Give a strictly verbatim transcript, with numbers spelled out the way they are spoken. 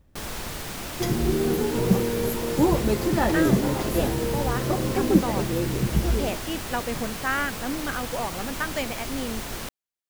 โอ้เมทิดาเลยเพราะว่าถ้าคุณต่อเพจที่เราเป็นคนสร้างแล้วมึงมาเอากูออกแล้วมันตั้งตัวเองเป็นแอดมิน